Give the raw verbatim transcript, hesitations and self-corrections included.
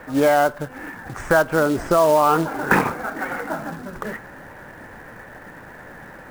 yet, et cetera, and so on.